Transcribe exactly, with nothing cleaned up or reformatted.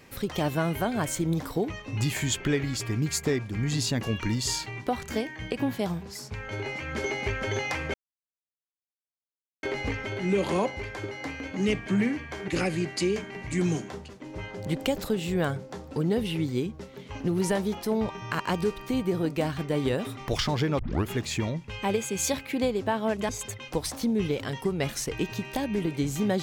Africa vingt vingt à ses micros, diffuse playlists et mixtapes de musiciens complices, portraits et conférences. L'Europe n'est plus gravité du monde. Du quatre juin au neuf juillet, nous vous invitons à adopter des regards d'ailleurs pour changer notre réflexion, à laisser circuler les paroles d'artistes pour stimuler un commerce équitable des imaginaires.